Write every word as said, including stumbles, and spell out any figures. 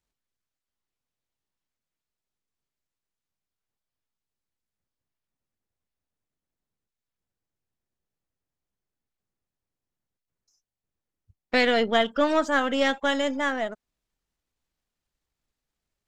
Pero igual, ¿cómo sabría cuál es la verdad?